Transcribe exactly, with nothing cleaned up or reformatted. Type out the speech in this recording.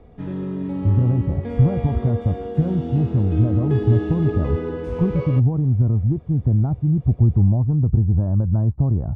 Здравейте! Това е подкастът Чел, слушал, гледал на Storytel, в който си говорим за различните начини, по които можем да преживеем една история.